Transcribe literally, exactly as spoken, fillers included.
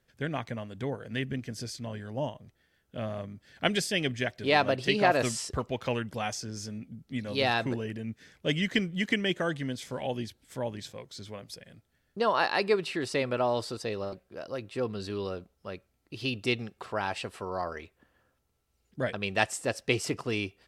they're knocking on the door, and they've been consistent all year long. Um, I'm just saying objectively. Yeah, like, but he take had off a the purple-colored glasses and you know yeah, the Kool-Aid, but, and like you can you can make arguments for all these for all these folks. Is what I'm saying. No, I, I get what you're saying, but I'll also say like like Joe Mazzulla, like he didn't crash a Ferrari. Right. I mean that's that's basically